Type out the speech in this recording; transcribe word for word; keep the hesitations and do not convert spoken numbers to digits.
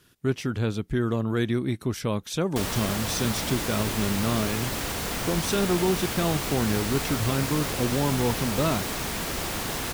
Richard has appeared on Radio EcoShock several times since two thousand nine. From Santa Rosa, California, Richard Heinberg, a warm welcome back.